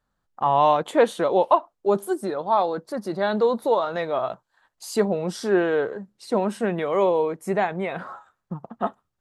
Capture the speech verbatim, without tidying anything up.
哦，确实，我哦，我自己的话，我这几天都做了那个西红柿西红柿牛肉鸡蛋面。